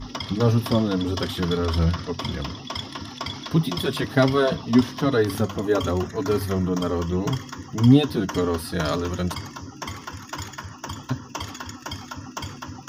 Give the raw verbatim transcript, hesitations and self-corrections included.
narzuconym, że tak się wyrażę, opiniom. Putin, co ciekawe, już wczoraj zapowiadał odezwę do narodu. Nie tylko Rosja, ale wręcz